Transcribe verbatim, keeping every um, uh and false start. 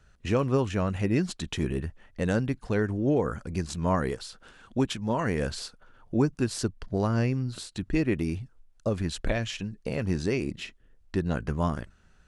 Jean Valjean had instituted an undeclared war against Marius, which Marius, with the sublime stupidity of his passion and his age, did not divine.